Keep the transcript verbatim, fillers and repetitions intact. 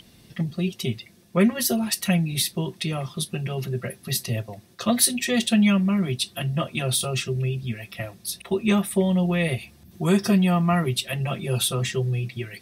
Completed. When was the last time you spoke to your husband over the breakfast table? Concentrate on your marriage and not your social media accounts. Put your phone away. Work on your marriage and not your social media accounts.